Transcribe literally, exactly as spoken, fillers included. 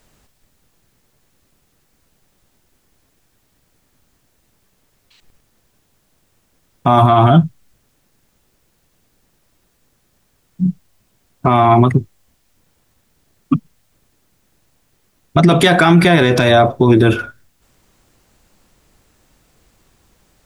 हाँ हाँ हाँ। हाँ मतलब मतलब क्या काम क्या रहता है आपको इधर?